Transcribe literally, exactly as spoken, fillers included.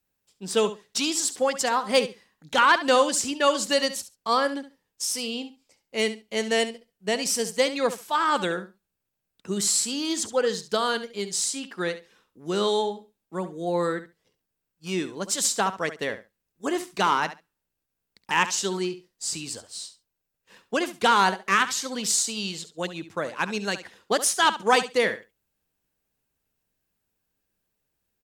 And so Jesus points out, hey, God knows. He knows that it's unseen. And, and then, then he says, then your Father who sees what is done in secret will reward you. Let's just stop right there. What if God actually sees us? What if God actually sees when you pray? I mean, like, let's stop right there.